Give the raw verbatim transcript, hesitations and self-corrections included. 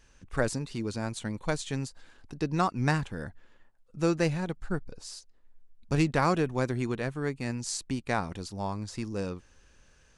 At present he was answering questions that did not matter, though they had a purpose. But he doubted whether he would ever again speak out as long as he lived.